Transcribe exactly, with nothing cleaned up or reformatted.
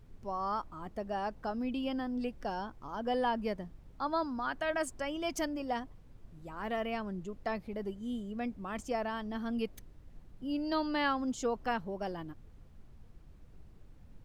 ಯಪ್ಪಾ ಆತಗ ಕಮಿಡಿಯನ್ ಅನ್ಲಿಕ್ಕ ಆಗಲ್ಲಾಗ್ಯದ. ಅವಾ ಮಾತಾಡ ಸ್ಟೈಲೇ ಛಂದಿಲ್ಲ. ಯಾರರೇ ಅವನ್ ಜುಟ್ಟಾಗ್ ಹಿಡದ್ ಈ ಈವೆಂಟ್ ಮಾಡ್ಸ್ಯಾರ ಅನ್ನಹಂಗಿತ್ತು. ಇನ್ನೊಮ್ಮೆ ಅವನ್ ಷೋಕ್ಕ ಹೋಗಲ್ಲ ನಾ.